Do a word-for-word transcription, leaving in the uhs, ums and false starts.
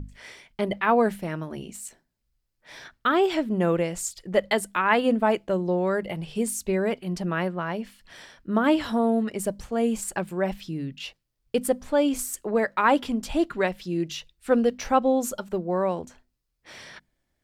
and our families. I have noticed that as I invite the Lord and His Spirit into my life, my home is a place of refuge. It's a place where I can take refuge from the troubles of the world.